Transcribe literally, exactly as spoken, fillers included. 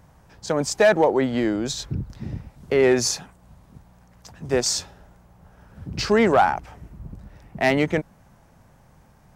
So instead what we use is this tree wrap, and you can